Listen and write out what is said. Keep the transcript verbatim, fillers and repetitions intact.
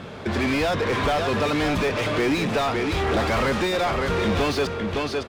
Trinidad está totalmente expedita la carretera, entonces, entonces